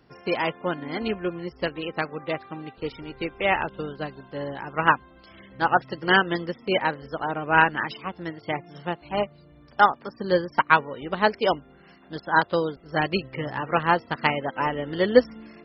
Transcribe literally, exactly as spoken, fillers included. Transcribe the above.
እስቲ አይኮነን ይብሉ ሚኒስትር ዲኤታ ጉዳያት ኮሙኒኬሽን ኢትዮጵያ አቶ ዛግድ አብርሃም نقفتنا من قصي أفز قربان عشحات من ساعة فتحة أقتص الذي صعبه يبهالتي أم مسأتو زاديق أبرهاز تخايد قال من اللس